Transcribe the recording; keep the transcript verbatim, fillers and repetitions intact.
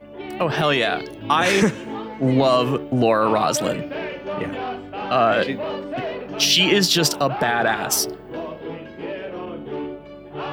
Oh, hell yeah. I love Laura Roslin. Yeah. Uh, she, she is just a badass.